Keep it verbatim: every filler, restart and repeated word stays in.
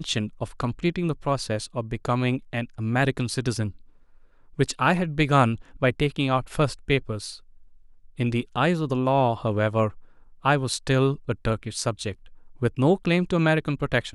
of completing the process of becoming an American citizen, which I had begun by taking out first papers. In the eyes of the law, however, I was still a Turkish subject, with no claim to American protection.